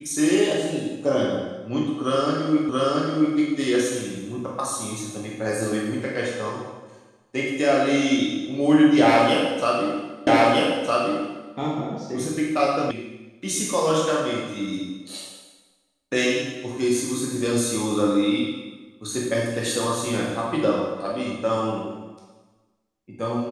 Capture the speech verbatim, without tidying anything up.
Tem que ser, assim, crânio, muito crânio e crânio e tem que ter, assim, muita paciência também para resolver muita questão. Tem que ter ali um olho de águia, sabe? Águia, sabe? Aham, sei. Você tem que estar também psicologicamente bem, porque se você estiver ansioso ali, você perde questão assim, é, rapidão, sabe? Então, então